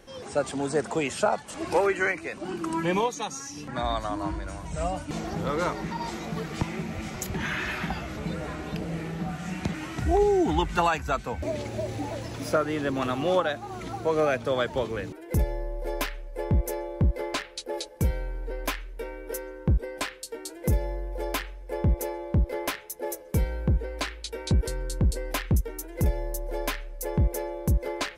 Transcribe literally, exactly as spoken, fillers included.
Sad ćemo uzeti koji shot. What are we drinking? Mimosas. No, no, no, mimosas. No. Evo ga. Uuu, lupite like za to. Sad idemo na more. Pogledajte ovaj pogled.